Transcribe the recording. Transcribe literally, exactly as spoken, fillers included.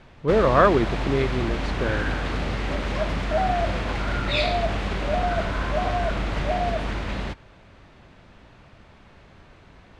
Where are we, the Canadian Express?